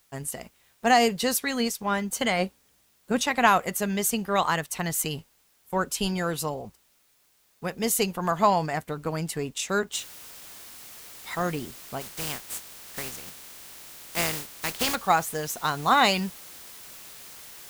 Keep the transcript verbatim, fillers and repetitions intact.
Wednesday. But I just released one today. Go check it out. It's a missing girl out of Tennessee, fourteen years old. Went missing from her home after going to a church party, like dance. Crazy. And I came across this online